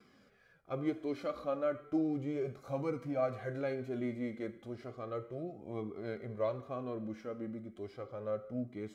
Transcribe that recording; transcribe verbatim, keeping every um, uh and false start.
अब ये तोशाखाना टू जी खबर थी, आज हेडलाइन चली जी कि तोशाखाना टू, इमरान खान और बुशरा बीबी की तोशाखाना टू केस